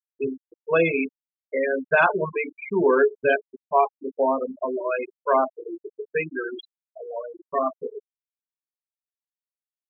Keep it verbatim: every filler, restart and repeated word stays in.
is displayed, and that will make sure that the top and the bottom align properly, that the fingers align properly.